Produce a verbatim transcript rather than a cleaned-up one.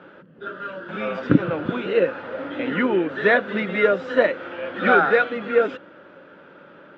We, you know, we, yeah. And you will definitely be upset. You will definitely be upset.